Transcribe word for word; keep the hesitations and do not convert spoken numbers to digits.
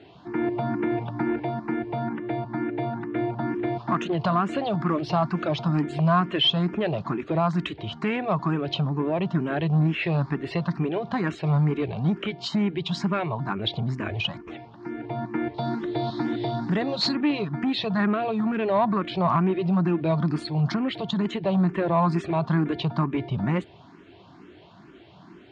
Počinje talasanje u prvom satu, kao što već znate, šetnja nekoliko različitih tema o kojima ćemo govoriti u narednih pedesetak minuta. Ja sam Mirjana Nikić i bit ću sa vama u današnjem izdanju šetnje. Vreme u Srbiji piše da je malo i umereno oblačno, a mi vidimo da je u Beogradu sunčano, što će reći da i meteorolozi smatraju da će to biti mesec.